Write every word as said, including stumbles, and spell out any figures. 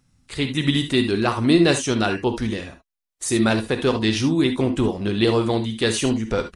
Crédibilité de l'armée nationale populaire. Ces malfaiteurs déjouent et contournent les revendications du peuple.